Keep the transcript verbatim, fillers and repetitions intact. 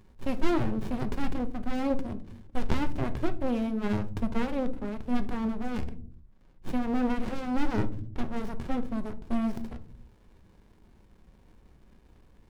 Began, she had taken for granted that after accompanying her to Boardingport he had gone away. She remembered how little that was a country that pleased her.